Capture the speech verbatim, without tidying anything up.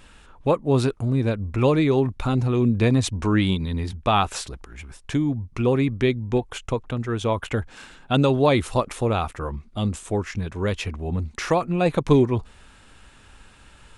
What was it only that bloody old pantaloon Dennis Breen in his bath slippers, with two bloody big books tucked under his oxter, and the wife hot foot after him, unfortunate wretched woman, trotting like a poodle.